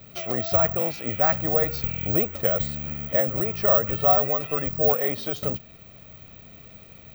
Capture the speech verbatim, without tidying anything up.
recycles, evacuates, leak tests, and recharges our one thirty-four A systems.